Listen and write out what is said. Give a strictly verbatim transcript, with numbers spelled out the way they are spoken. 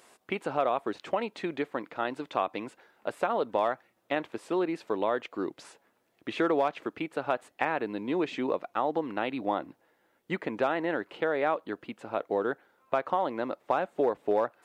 Pizza Hut offers twenty-two different kinds of toppings, a salad bar, and facilities for large groups. Be sure to watch for Pizza Hut's ad in the new issue of Album ninety-one. You can dine in or carry out your Pizza Hut order by calling them at five four four,